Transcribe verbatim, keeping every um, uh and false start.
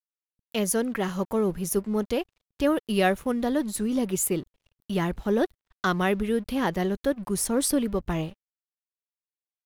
এজন গ্ৰাহকৰ অভিযোগ মতে তেওঁৰ ইয়াৰফোনডালত জুই লাগিছিল। ইয়াৰ ফলত আমাৰ বিৰুদ্ধে আদালতত গোচৰ চলিব পাৰে।